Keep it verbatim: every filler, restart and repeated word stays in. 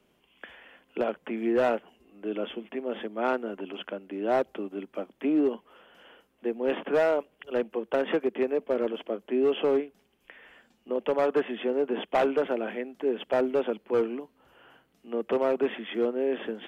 la actividad de las últimas semanas de los candidatos del partido demuestra la importancia que tiene para los partidos hoy no tomar decisiones de espaldas a la gente, de espaldas al pueblo, no tomar decisiones en